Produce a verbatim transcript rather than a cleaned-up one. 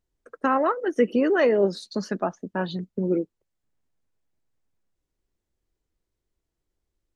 Está lá, mas aquilo é, eles estão sempre a aceitar gente no grupo.